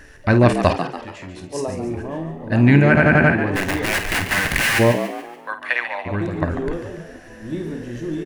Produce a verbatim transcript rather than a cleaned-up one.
I left the and knew not well or pay well.